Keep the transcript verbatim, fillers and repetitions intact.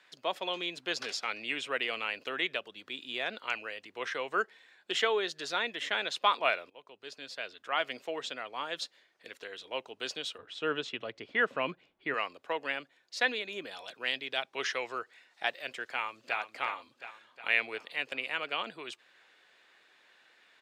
Buffalo Means Business on News Radio nine thirty W B E N. I'm Randy Bushover. The show is designed to shine a spotlight on local business as a driving force in our lives. And if there's a local business or service you'd like to hear from here on the program, send me an email at randy dot bushover at entercom dot com. I am with Anthony Amagon, who is